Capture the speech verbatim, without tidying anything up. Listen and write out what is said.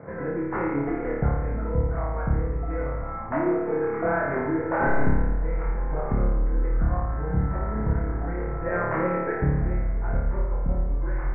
Let me tell you, we get out in the road, call my nigga Jim. We was in the slide and realizing things that fucked up to the car. Written down, man, back to me. I done fucked up on the ring.